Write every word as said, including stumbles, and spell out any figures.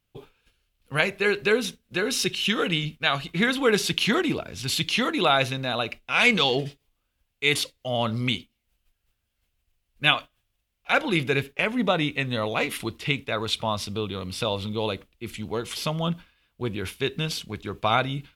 right? There, there's there's security. Now, here's where the security lies. The security lies in that, like, I know it's on me. Now, I believe that if everybody in their life would take that responsibility on themselves and go, like, if you work for someone with your fitness, with your body,